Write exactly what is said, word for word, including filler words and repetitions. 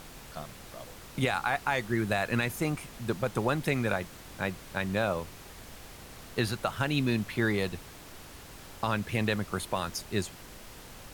common problem. Yeah, I, I agree with that. And I think, the, but the one thing that I, I, I know is that the honeymoon period on pandemic response is